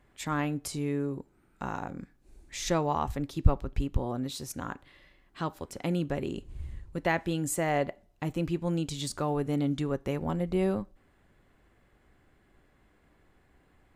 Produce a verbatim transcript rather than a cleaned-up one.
trying to um, show off and keep up with people, and it's just not helpful to anybody. With that being said, I think people need to just go within and do what they want to do.